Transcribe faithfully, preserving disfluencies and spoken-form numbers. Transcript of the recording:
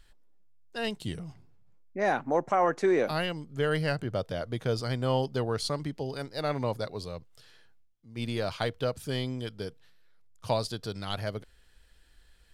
Thank you. Yeah, more power to you. I am very happy about that because I know there were some people, and, and I don't know if that was a media hyped up thing that caused it to not have a...